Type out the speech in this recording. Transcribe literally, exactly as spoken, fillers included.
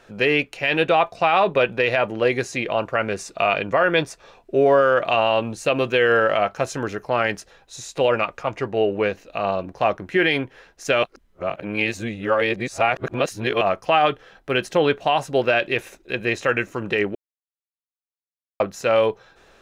They can adopt cloud, but they have legacy on-premise uh, environments, or um, some of their uh, customers or clients still are not comfortable with um, cloud computing. So uh, cloud, but it's totally possible that if they started from day one. So